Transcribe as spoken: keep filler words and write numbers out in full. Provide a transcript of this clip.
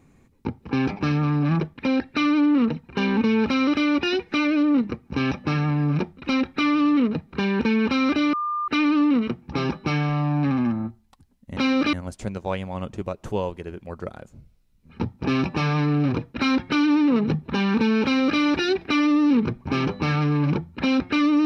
And let's turn the volume on up to about twelve, get a bit more drive.